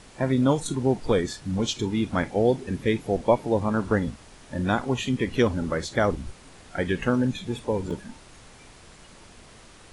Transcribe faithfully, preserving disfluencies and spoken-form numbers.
Having no suitable place in which to leave my old and faithful buffalo hunter Brigham, and not wishing to kill him by scouting, I determined to dispose of him.